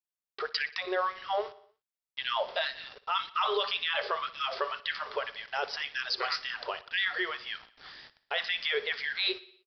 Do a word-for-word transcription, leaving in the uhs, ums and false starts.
protecting their own home. You know, uh, I'm, I'm looking at it from, uh, from a different point of view, not saying that is my standpoint. I agree with you. I think if, if you're eight,